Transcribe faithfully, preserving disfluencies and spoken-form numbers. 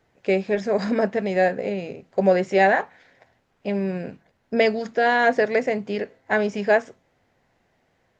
que ejerzo maternidad eh, como deseada, em, me gusta hacerle sentir a mis hijas